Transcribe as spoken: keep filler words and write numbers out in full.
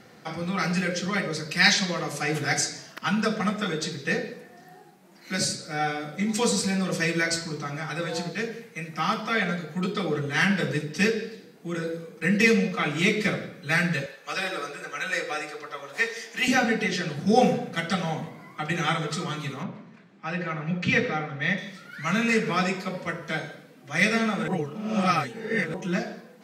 அப்போ வந்து ஒரு அஞ்சு லட்சம் ரூபாய், it was a cash award of five lakhs. அந்த பணத்தை வச்சுக்கிட்டு ப்ளஸ் இன்ஃபோசிஸ்லேருந்து ஒரு ஃபைவ் லேக்ஸ் கொடுத்தாங்க. அதை வச்சுக்கிட்டு என் தாத்தா எனக்கு கொடுத்த ஒரு லேண்டை விற்று ஒரு ரெண்டே முக்கால் ஏக்கர் லேண்டு மதுரையில் வந்து இந்த மனநிலை பாதிக்கப்பட்டவங்களுக்கு ரீஹாபிலிட்டேஷன் ஹோம் கட்டணும் அப்படின்னு ஆரம்பிச்சு வாங்கினோம். அதுக்கான முக்கிய காரணமே மனநிலை பாதிக்கப்பட்ட வயதானவர்கள்